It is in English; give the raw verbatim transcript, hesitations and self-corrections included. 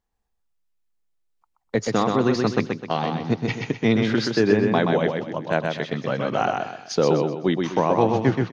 It's, it's not, not really something, something I'm interested in. My, My wife would love to have chickens, I know that. So, so we, we probably